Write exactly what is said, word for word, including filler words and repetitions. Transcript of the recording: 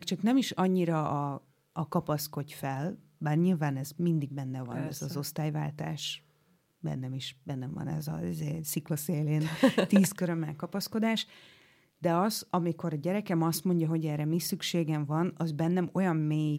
Csak nem is annyira a, a kapaszkodj fel, bár nyilván ez mindig benne van, persze. Ez az osztályváltás, bennem is bennem van ez a sziklaszélén tíz körömmel kapaszkodás, de az, amikor a gyerekem azt mondja, hogy erre mi szükségem van, az bennem olyan mély